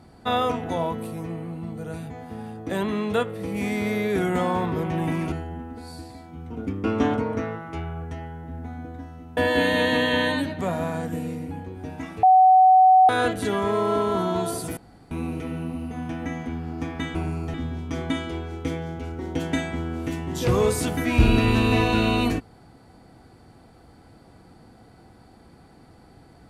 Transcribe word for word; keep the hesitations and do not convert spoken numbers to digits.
I'm walking, but I end up here on my knees. Anybody I don't see. Josephine.